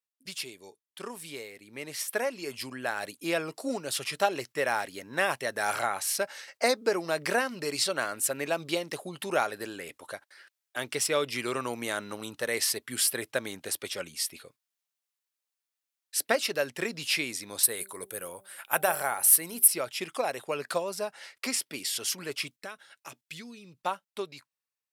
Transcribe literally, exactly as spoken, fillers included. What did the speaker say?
Dicevo, trovieri, menestrelli e giullari e alcune società letterarie nate ad Arras ebbero una grande risonanza nell'ambiente culturale dell'epoca, anche se oggi i loro nomi hanno un interesse più strettamente specialistico. Specie dal tredicesimo secolo, però, ad Arras iniziò a circolare qualcosa che spesso sulle città ha più impatto di